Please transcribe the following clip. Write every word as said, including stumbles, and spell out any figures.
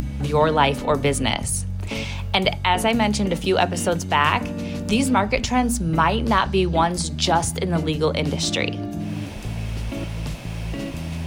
your life or business. And as I mentioned a few episodes back, these market trends might not be ones just in the legal industry.